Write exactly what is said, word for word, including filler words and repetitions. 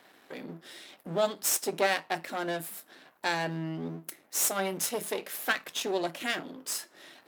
room wants to get a kind of um, scientific, factual account